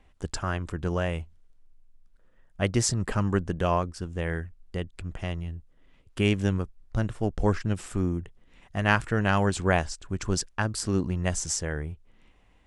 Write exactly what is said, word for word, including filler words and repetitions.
the time for delay. I disencumbered the dogs of their dead companion, gave them a plentiful portion of food, and after an hour's rest, which was absolutely necessary,